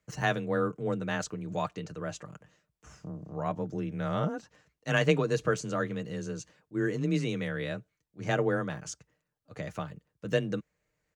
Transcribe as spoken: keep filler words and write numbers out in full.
having wear, worn the mask when you walked into the restaurant? Probably not. And I think what this person's argument is, is we were in the museum area. We had to wear a mask. Okay, fine. But then the